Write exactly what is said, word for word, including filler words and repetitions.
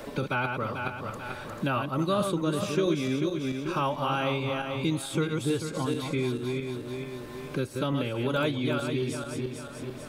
the background. Now I'm also going to show you how I insert this onto the thumbnail. What I use is